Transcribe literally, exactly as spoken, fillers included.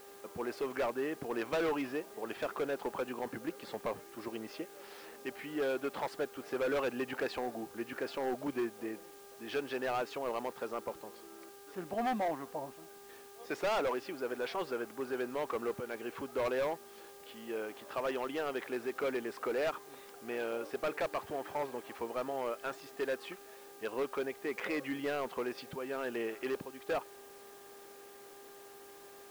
pour les sauvegarder, pour les valoriser, pour les faire connaître auprès du grand public qui ne sont pas toujours initiés, et puis euh, de transmettre toutes ces valeurs et de l'éducation au goût. L'éducation au goût des, des, des jeunes générations est vraiment très importante. C'est le bon moment, je pense. C'est ça, alors ici vous avez de la chance, vous avez de beaux événements comme l'Open Agri-Food d'Orléans qui, euh, qui travaille en lien avec les écoles et les scolaires, mais euh, ce n'est pas le cas partout en France, donc il faut vraiment euh, insister là-dessus et reconnecter et créer du lien entre les citoyens et les, et les producteurs.